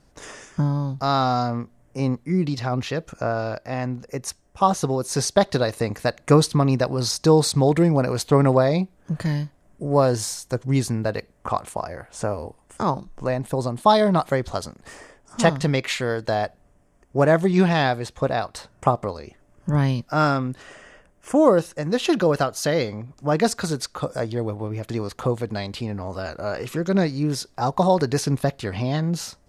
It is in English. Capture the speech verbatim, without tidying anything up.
oh. um, in Uri Township, uh, and it's possible, it's suspected, I think, that ghost money that was still smoldering when it was thrown away okay. was the reason that it caught fire. So oh. landfills on fire, not very pleasant. Huh. Check to make sure that whatever you have is put out properly. Right. Um, fourth, and this should go without saying, well, I guess because it's co- a year where we have to deal with covid nineteen and all that, uh, if you're going to use alcohol to disinfect your hands,